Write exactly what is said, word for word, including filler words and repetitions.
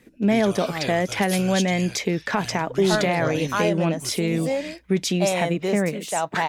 male doctor telling women to cut out all dairy if they want to reduce heavy periods.